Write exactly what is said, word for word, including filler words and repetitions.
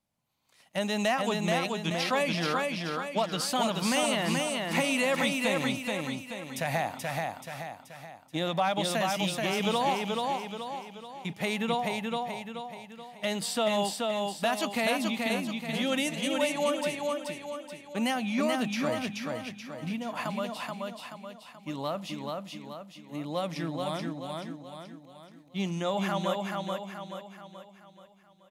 And then that and would then make that would the treasure, treasure what the Son what of the Man, Son Man paid everything, paid everything, everything to have. To have. To have. To have. You know, the Bible, you know, the Bible says, says he gave it all. Gave it all. Gave it all. He paid it all. He paid it all. Paid it all. And so, and so that's okay. That's okay. You can, you can do it any way you want to. You want to. But now you're now the treasure. treasure. treasure. Do you know how much? How much? How much? He loves you. He loves you. He loves you. He loves your one. You know how much? How much? How much? How much?